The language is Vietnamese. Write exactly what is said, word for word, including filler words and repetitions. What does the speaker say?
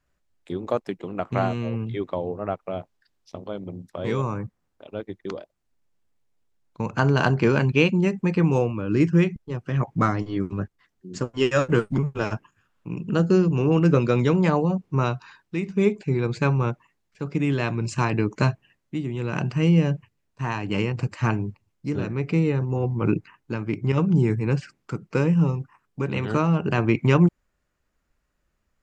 kiểu có tiêu chuẩn đặt ra, Ừm, yêu cầu nó đặt ra, xong rồi mình phải hiểu rồi. đó, kiểu kiểu vậy. Còn anh là anh kiểu anh ghét nhất mấy cái môn mà lý thuyết nha, phải học bài nhiều mà Ừ. sao nhớ được, nhưng là nó cứ mỗi môn nó gần gần giống nhau á, mà lý thuyết thì làm sao mà sau khi đi làm mình xài được ta. Ví dụ như là anh thấy ờ, thà dạy anh thực hành, với lại Ừ. mấy cái ờ, môn mà làm việc nhóm nhiều thì nó thực tế hơn. Bên em Ừ. có làm việc nhóm